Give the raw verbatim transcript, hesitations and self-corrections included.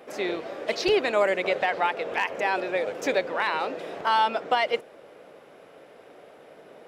to achieve in order to get that rocket back down to the, to the ground. Um, but it's